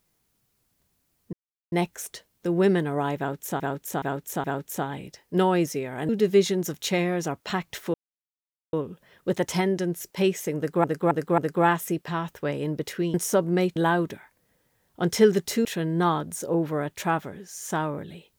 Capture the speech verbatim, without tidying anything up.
Next, the women arrive outside, outside, outside, outside, noisier, and two divisions of chairs are packed full, with attendants pacing the, gra- the, gra- the, gra- the grassy pathway in between, submate louder, until the tutron nods over at Travers sourly.